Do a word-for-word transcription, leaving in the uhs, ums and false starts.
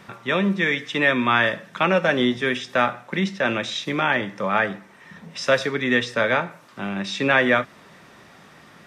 よんじゅういちねんまえカナダに移住したクリスチャンの姉妹と会い、久しぶりでしたが、市内や